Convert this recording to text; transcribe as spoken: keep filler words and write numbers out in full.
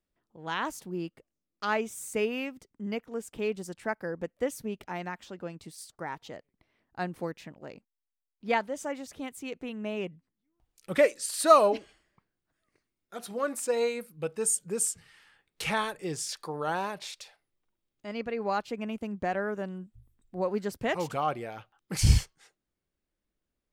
Last week, I saved Nicolas Cage as a trucker, but this week I am actually going to scratch it, unfortunately. Yeah, this I just can't see it being made. Okay, so that's one save, but this this cat is scratched. Anybody watching anything better than what we just pitched? Oh, God, yeah.